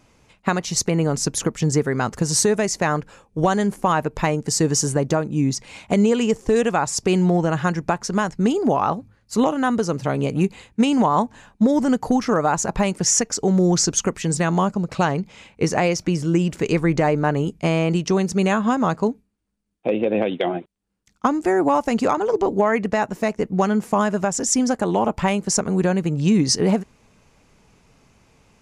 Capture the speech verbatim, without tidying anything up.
how much you're spending on subscriptions every month, because the surveys found one in five are paying for services they don't use, and nearly a third of us spend more than one hundred bucks a month. Meanwhile, it's a lot of numbers I'm throwing at you. Meanwhile, more than a quarter of us are paying for six or more subscriptions. Now, Michael McLean is A S B's lead for Everyday Money, and he joins me now. Hi, Michael. Hey, Heather, how are you going? I'm very well, thank you. I'm a little bit worried about the fact that one in five of us, it seems like a lot, are paying for something we don't even use. Have